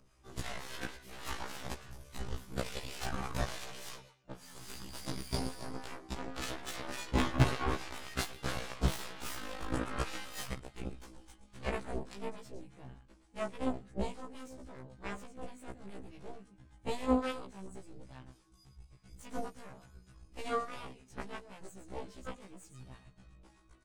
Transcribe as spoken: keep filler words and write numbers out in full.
지금부터 그녀와의 정말 약속을 시작하겠습니다.